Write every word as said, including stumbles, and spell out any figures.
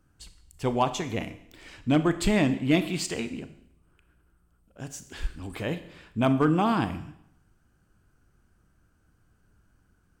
to watch a game. Number ten, Yankee Stadium. That's okay. Number nine,